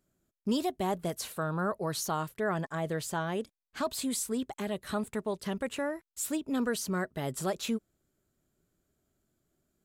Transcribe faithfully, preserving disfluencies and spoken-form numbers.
Need a bed that's firmer or softer on either side? Helps you sleep at a comfortable temperature? Sleep Number Smart Beds let you